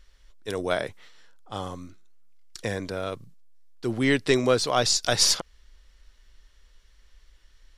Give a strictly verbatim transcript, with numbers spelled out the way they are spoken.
in a way. Um, and uh, the weird thing was, so I, I saw